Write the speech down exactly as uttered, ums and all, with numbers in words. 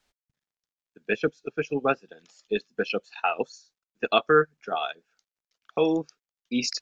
The bishop's official residence is the Bishop's House, The Upper Drive, Hove, East